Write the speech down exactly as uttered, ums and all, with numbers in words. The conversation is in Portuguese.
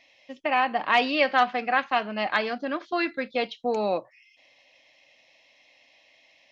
desesperada. Aí eu tava, foi engraçado, né? Aí ontem eu não fui, porque, tipo,